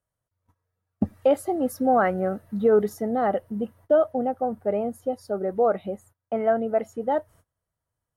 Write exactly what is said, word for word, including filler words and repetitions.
Ese mismo año Yourcenar dictó una conferencia sobre Borges en la Universidad.